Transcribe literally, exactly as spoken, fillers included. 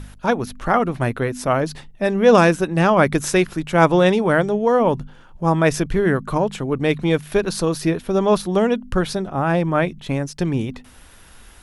I was proud of my great size and realized that now I could safely travel anywhere in the world, while my superior culture would make me a fit associate for the most learned person I might chance to meet.